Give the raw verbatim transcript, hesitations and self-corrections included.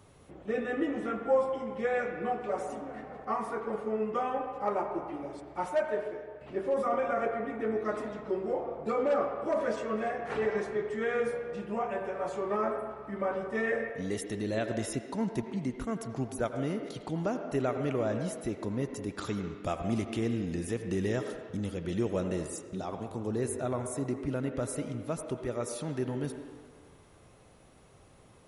L'ennemi nous impose une guerre non classique en se confondant à la population. À cet effet, les forces armées de la République démocratique du Congo demeurent professionnelles et respectueuses du droit international humanitaire. L'Est de la R D C compte plus de trente groupes armés qui combattent l'armée loyaliste et commettent des crimes, parmi lesquels les F D L R, une rébellion rwandaise. L'armée congolaise a lancé depuis l'année passée une vaste opération dénommée